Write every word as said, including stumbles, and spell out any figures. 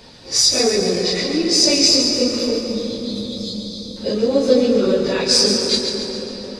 Experiment, can you say something for a Northern England accent?